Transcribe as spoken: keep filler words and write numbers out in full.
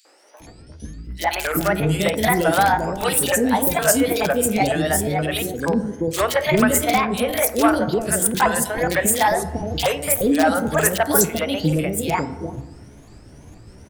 La mejor directa de toda política, ahí está la vida de la fiscalía de la Ciudad de México, donde permanecerá el resguardo contra sus padres son localizados e investigados por esta posible negligencia.